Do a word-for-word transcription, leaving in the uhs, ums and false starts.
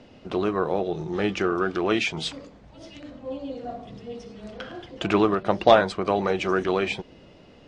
deliver all major regulations, to deliver compliance with all major regulations.